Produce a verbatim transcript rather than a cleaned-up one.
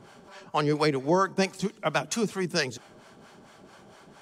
On your way to work, think about two or three things.